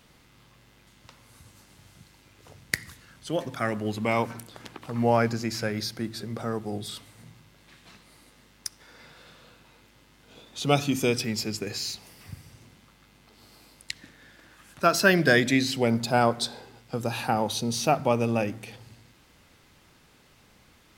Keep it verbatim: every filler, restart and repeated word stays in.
So what are the parables about, and why does he say he speaks in parables? So Matthew thirteen says this. That same day Jesus went out of the house and sat by the lake.